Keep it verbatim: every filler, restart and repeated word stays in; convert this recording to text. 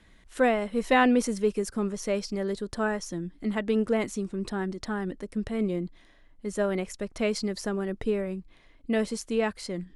Frere, who found Missus Vickers' conversation a little tiresome, and had been glancing from time to time at the companion, as though in expectation of someone appearing, noticed the action,